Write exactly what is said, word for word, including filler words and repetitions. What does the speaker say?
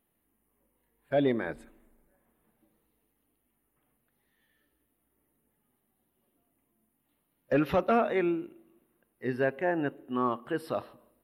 فلماذا؟ الفضائل إذا كانت ناقصة